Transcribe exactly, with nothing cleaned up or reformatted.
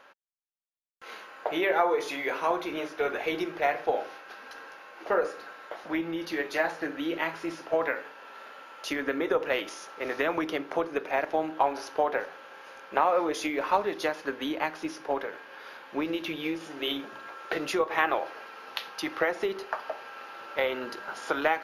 Here I will show you how to install the heating platform. First, we need to adjust the axis supporter to the middle place, and then we can put the platform on the supporter. Now I will show you how to adjust the axis supporter. We need to use the control panel to press it and select